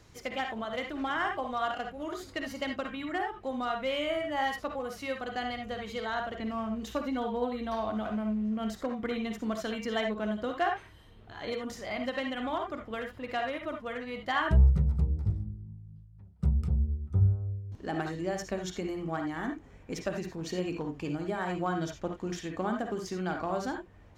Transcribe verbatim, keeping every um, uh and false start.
És que, clar, com a dret humà, com a recurs que necessitem per viure, com a bé d'especulació, per tant hem de vigilar perquè no ens fotin el bol i no, no, no, no ens comprin ni ens comercialitzin l'aigua que no toca. Llavors hem d'aprendre molt per poder-ho explicar bé, per poder-ho lluitar. La majoria dels casos que anem guanyant és perquè es considera que com que no hi ha aigua no es pot construir. Com han de construir una cosa